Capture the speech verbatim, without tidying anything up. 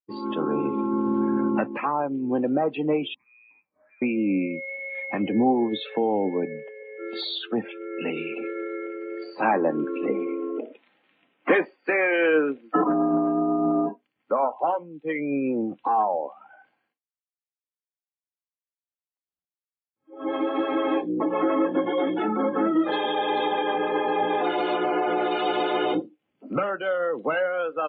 history, a time when imagination is free and moves forward swiftly, silently. This is The Haunting Hour. Murder wears a